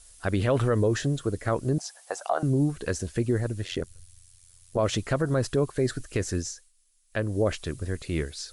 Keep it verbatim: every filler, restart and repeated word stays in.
I beheld her emotions with a countenance as unmoved as the figurehead of a ship, while she covered my stoic face with kisses and washed it with her tears.